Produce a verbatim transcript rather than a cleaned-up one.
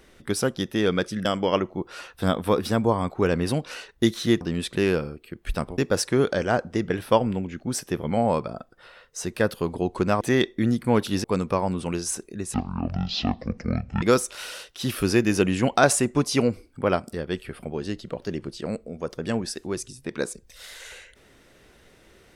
que ça, qui était euh, Mathilde vient boire le coup, enfin, vient boire un coup à la maison, et qui est des musclés euh, que putain pour parce que elle a des belles formes, donc du coup c'était vraiment euh, bah, ces quatre gros connards étaient uniquement utilisés quand nos parents nous ont laissé, laissé les gosses qui faisaient des allusions à ces potirons, voilà, et avec Framboisier qui portait les potirons, on voit très bien où, c'est, où est-ce qu'ils étaient placés.